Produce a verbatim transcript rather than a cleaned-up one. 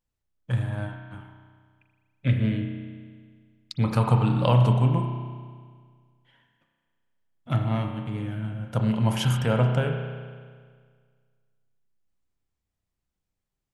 آه، مهم. من كوكب الأرض كله. اه يا طب ما فيش اختيارات طيب.